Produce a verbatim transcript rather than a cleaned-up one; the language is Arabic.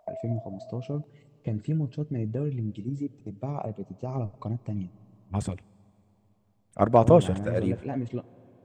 ألفين وخمستاشر كان في ماتشات من الدوري الانجليزي بتتباع بتتذاع على قناه تانية. حصل اه اربعتاشر يعني انا عايز اقول تقريبا. لك لا مش لا